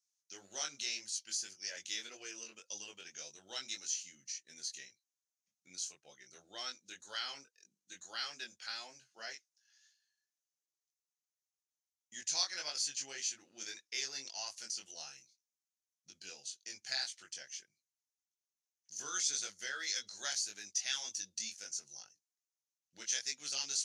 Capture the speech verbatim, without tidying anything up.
the run game specifically, I gave it away a little bit a little bit ago. The run game was huge in this game, in this football game. The run, the ground, the ground and pound, right? You're talking about a situation with an ailing offensive line, the Bills, in pass protection, versus a very aggressive and talented defensive line, which I think was on display